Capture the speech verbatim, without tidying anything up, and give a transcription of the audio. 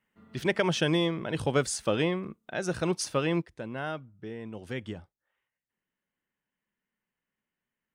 לפני כמה שנים אני חובב ספרים, היה איזה חנות ספרים קטנה בנורווגיה.